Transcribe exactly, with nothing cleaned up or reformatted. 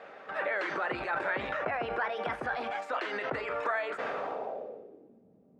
Everybody got pain, everybody got something, something that they afraid.